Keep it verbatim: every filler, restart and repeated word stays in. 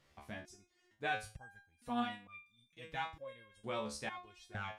offense, and that's perfectly fine. Like, at that point, it was well established that